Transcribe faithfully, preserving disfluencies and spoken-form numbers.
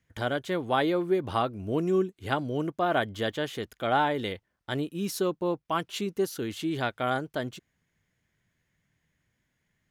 वाठाराचे वायव्य भाग मोन्युल ह्या मोनपा राज्याच्या शेकातळा आयले, आनी इ.स.प पांचशीं ते सयशीं ह्या काळांत तांची